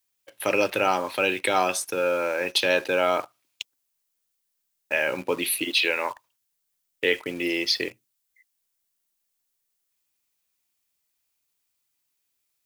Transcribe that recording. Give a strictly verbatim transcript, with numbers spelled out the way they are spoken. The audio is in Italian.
fare la trama, fare il cast, eccetera, è un po' difficile, no? E quindi sì.